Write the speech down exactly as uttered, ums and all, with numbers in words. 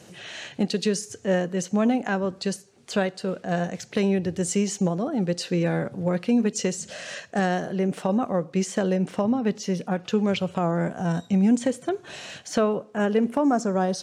introduced uh, this morning, I will just try to uh, explain you the disease model in which we are working, which is uh, lymphoma or B-cell lymphoma, which is, are tumors of our uh, immune system. So uh, lymphomas arise